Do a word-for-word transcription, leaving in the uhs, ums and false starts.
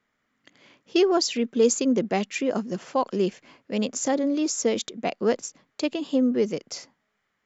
he was replacing the battery of the forklift when IT suddenly surged backwards taking him with IT